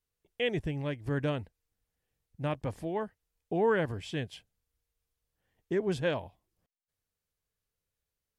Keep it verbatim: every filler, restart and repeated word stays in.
anything like Verdun. Not before or ever since. It was hell.